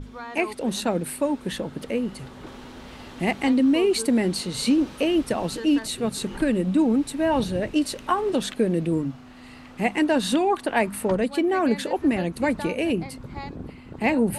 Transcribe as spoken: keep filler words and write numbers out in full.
echt ons zouden focussen op het eten. He, en de meeste mensen zien eten als iets wat ze kunnen doen, terwijl ze iets anders kunnen doen. He, en dat zorgt er eigenlijk voor dat je nauwelijks opmerkt wat je eet. He, hoe